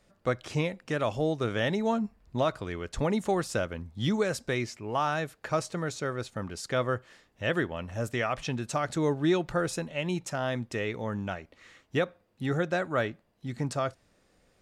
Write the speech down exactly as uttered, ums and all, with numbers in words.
but can't get a hold of anyone? Luckily, with twenty-four seven U S-based live customer service from Discover, everyone has the option to talk to a real person anytime, day or night. Yep, you heard that right. You can talk